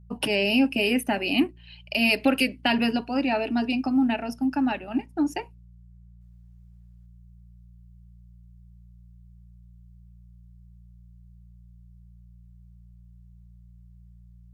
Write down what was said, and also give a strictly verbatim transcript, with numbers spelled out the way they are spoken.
Ok, ok, está bien. Eh, porque tal vez lo podría ver más bien como un arroz con camarones, no sé.